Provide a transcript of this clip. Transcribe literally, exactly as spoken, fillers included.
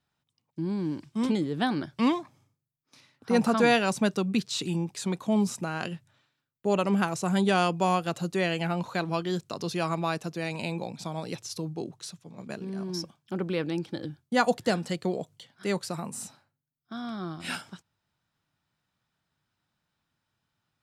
Mm. Kniven. Mm. Det är en tatuerare som heter Bitch Ink som är konstnär. Båda de här, så han gör bara tatueringar han själv har ritat och så gör han varje tatuering en gång, så han har en jättestor bok, så får man välja. Mm. Och, så. Och då blev det en kniv? Ja, och den Take a Walk. Det är också hans. Ah,